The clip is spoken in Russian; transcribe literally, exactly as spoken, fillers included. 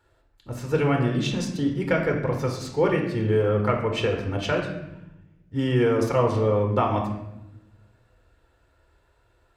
Созревание личности и как этот процесс ускорить или как вообще это начать. И сразу же дам от